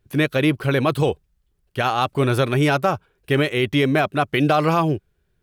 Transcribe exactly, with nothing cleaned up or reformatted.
اتنے قریب کھڑے مت ہو! کیا آپ کو نظر نہیں آتا کہ میں اے ٹی ایم میں اپنا پن ڈال رہا ہوں؟